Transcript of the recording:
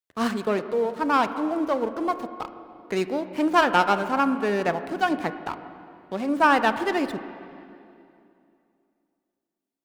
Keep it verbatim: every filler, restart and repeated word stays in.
아 이걸 또 하나 성공적으로 끝마쳤다. 그리고 행사를 나가는 사람들의 막 표정이 밝다. 뭐 행사에 대한 피드백이 좋다.